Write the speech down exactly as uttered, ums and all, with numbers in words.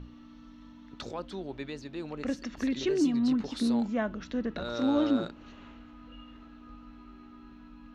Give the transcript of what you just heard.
Просто включи мне мультик Ниндзяго. Что это так сложно?